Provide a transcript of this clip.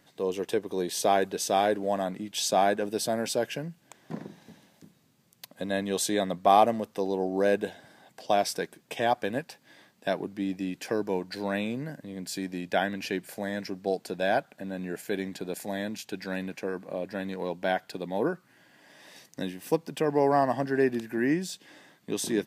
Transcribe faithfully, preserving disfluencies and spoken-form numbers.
Those are typically side to side, one on each side of the center section. And then you'll see on the bottom with the little red plastic cap in it, that would be the turbo drain. You can see the diamond-shaped flange would bolt to that, and then you're fitting to the flange to drain the turbo, uh, drain the oil back to the motor. And as you flip the turbo around one hundred eighty degrees, you'll see a